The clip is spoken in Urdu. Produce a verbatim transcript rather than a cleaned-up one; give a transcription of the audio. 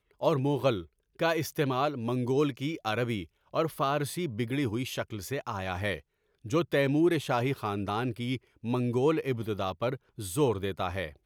اور مُغل کا استعمال منگول کی عربی اور فارسی بگڑی ہوئی شکل سے آیا ہے جو تیمور شاہی خاندان کی منگول ابتدا پر زور دیتا ہے۔